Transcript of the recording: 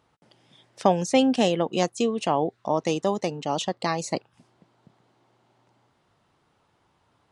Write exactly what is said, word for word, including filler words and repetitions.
逢星期六日朝早，我哋都定咗出街食